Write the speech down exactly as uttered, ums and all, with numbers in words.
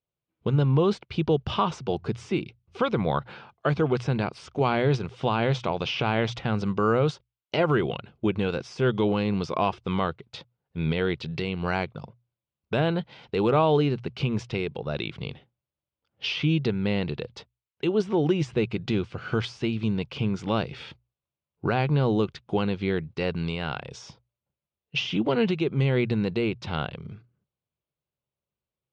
when the most people possible could see. Furthermore, Arthur would send out squires and flyers to all the shires, towns, and boroughs. Everyone would know that Sir Gawain was off the market and married to Dame Ragnell. Then they would all eat at the king's table that evening. She demanded it. It was the least they could do for her saving the king's life. Ragnell looked Guinevere dead in the eyes. She wanted to get married in the daytime.